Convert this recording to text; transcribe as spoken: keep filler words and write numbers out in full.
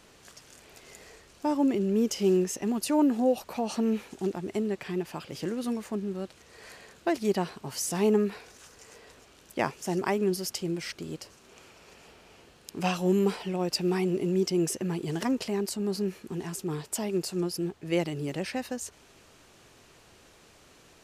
Warum in Meetings Emotionen hochkochen und am Ende keine fachliche Lösung gefunden wird? Weil jeder auf seinem, ja, seinem eigenen System besteht. Warum Leute meinen, in Meetings immer ihren Rang klären zu müssen und erstmal zeigen zu müssen, wer denn hier der Chef ist?